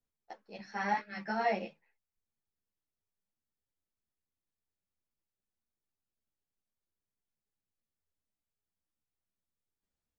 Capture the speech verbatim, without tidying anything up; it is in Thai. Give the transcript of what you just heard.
สวัสดีค่ะนาก้อย